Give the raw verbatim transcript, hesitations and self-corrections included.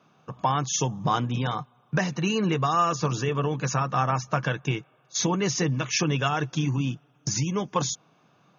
पांच सौ बांदियां बेहतरीन लिबास और जेवरों के साथ आरास्ता करके सोने से नक्शो निगार की हुई जीनों पर